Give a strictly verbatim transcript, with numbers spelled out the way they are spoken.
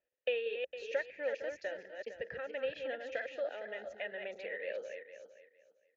A structural system is the combination of structural elements and the materials.